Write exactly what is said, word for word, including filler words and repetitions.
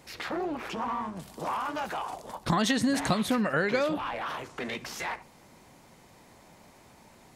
Truth long, long ago. Consciousness comes from Ergo? That's why I've been exact.